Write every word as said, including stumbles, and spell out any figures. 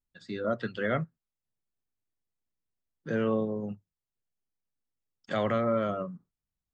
así, ¿verdad? Te entregan, pero ahora